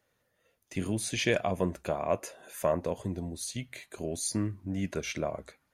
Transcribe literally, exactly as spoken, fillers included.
Die russische Avantgarde fand auch in der Musik großen Niederschlag.